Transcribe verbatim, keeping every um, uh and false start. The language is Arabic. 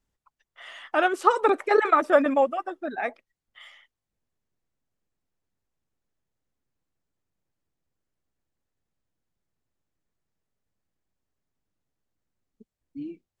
انا مش هقدر اتكلم عشان الموضوع ده في الاكل.